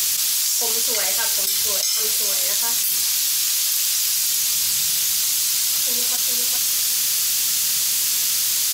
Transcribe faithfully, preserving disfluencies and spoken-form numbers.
ผมสวยค่ะผมสวยทำสวยนะคะตรงนี้ครับตรงนี้ครับ